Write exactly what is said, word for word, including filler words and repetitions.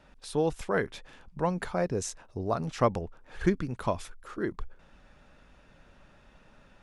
sore throat, bronchitis, lung trouble, whooping cough, croup.